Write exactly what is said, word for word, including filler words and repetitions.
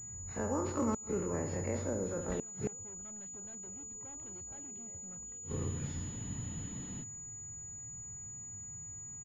Savoir comment tu jouais, c'est qu'est-ce que vous avez dit? Le programme national de lutte contre les paludismes.